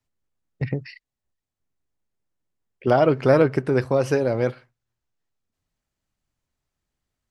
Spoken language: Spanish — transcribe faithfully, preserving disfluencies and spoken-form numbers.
Claro, claro, ¿qué te dejó hacer? A ver.